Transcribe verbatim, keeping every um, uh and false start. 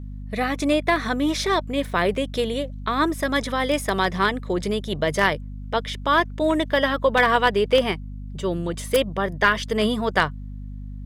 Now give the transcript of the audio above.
राजनेता हमेशा अपने फायदे के लिए आम समझ वाले समाधान खोजने की बजाय पक्षपातपूर्ण कलह को बढ़ावा देते हैं, जो मुझसे बर्दाश्त नहीं होता।